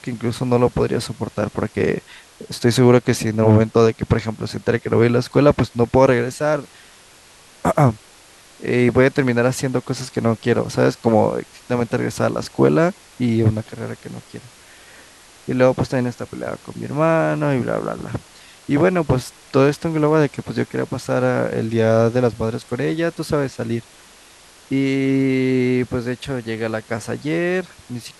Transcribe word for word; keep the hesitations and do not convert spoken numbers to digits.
que incluso no lo podría soportar porque estoy seguro que si en el momento de que, por ejemplo, se entere que no voy a la escuela, pues no puedo regresar y voy a terminar haciendo cosas que no quiero, ¿sabes? Como exactamente regresar a la escuela y una carrera que no quiero. Y luego pues también está peleado con mi hermano y bla, bla, bla. Y bueno, pues todo esto engloba de que pues yo quería pasar a- el Día de las Madres con ella, tú sabes, salir. Y pues de hecho llegué a la casa ayer, ni siquiera